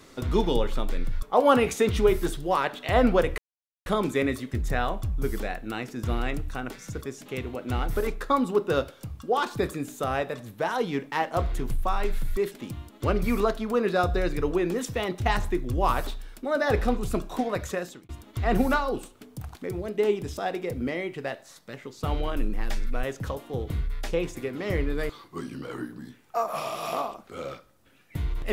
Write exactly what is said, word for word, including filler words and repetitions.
a Google or something. I want to accentuate this watch and what it comes in, as you can tell. Look at that, nice design, kind of sophisticated, whatnot. But it comes with a watch that's inside that's valued at up to five hundred fifty dollars. One of you lucky winners out there is gonna win this fantastic watch. Not only that, it comes with some cool accessories. And who knows? Maybe one day you decide to get married to that special someone and have this nice, colorful case to get married, and they, will you marry me? Ah. Uh,